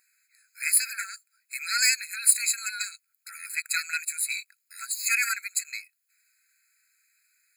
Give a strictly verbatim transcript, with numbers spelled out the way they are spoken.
వేసవిలో Himalayan hill స్టేషన్లలో traffic జామ్లను చూసి ఆశ్చర్యం అనిపించింది.